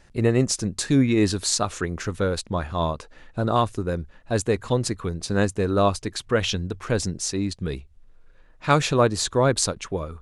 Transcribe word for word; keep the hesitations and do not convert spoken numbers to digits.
In an instant two years of suffering traversed my heart, and after them, as their consequence and as their last expression, the present seized me. How shall I describe such woe?